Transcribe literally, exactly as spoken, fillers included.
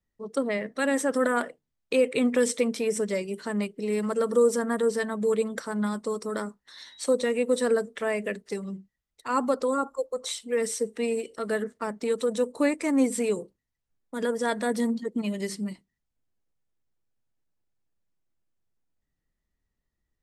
वो तो है, पर ऐसा थोड़ा एक इंटरेस्टिंग चीज हो जाएगी खाने के लिए, मतलब रोजाना रोजाना बोरिंग खाना, तो थोड़ा सोचा कि कुछ अलग ट्राई करती हूँ। आप बताओ, आपको कुछ रेसिपी अगर आती हो तो जो क्विक एंड इजी हो, मतलब ज्यादा झंझट नहीं हो जिसमें।